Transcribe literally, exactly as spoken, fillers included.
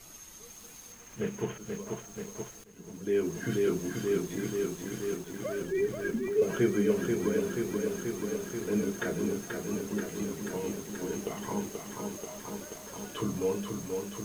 Mais pour ce mais pour ce mais pour ce Léo, Léo, Léo, Léo, Léo, en réveillant, réveillant, réveillant, réveillant, le cadeau, le cadeau, le cadeau, le cadeau, tout le monde, tout le monde, tout le monde, tout le monde.